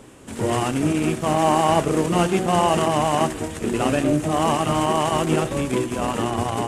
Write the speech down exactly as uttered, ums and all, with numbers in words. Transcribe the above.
Guanica, bruna gitana, senti la ventana, mia siciliana,